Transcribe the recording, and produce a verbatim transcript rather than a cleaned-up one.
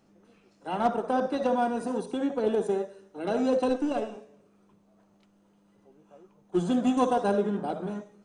राणा प्रताप के जमाने से, उसके भी पहले से लड़ाइयां चलती आई। कुछ दिन ठीक होता था, लेकिन बाद में